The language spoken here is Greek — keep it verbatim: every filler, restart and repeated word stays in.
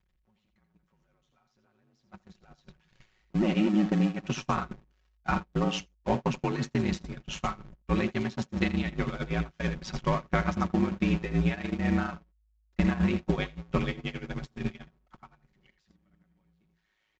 Όχι κάποιο φοβερό σλάσερ, αλλά ένα συμπαθή σλάσερ. Ναι, είναι μια ταινία για τους φαν. Απλώς, όπως πολλές ταινίες για τους φαν. Το λέει και μέσα στην ταινία κιόλας, δηλαδή αναφέρεται σε αυτό. Καταρχάς να πούμε ότι η ταινία είναι ένα, ένα requel, το λέει και μέσα στην ταινία.